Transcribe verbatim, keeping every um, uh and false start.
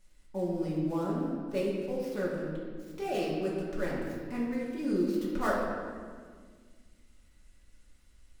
Only one faithful servant stayed with the prince and refused to part.